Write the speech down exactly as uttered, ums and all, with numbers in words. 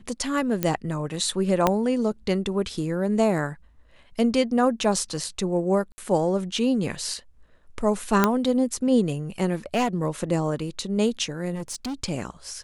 At the time of that notice, we had only looked into it here and there, and did no justice to a work full of genius, profound in its meaning and of admirable fidelity to nature in its details.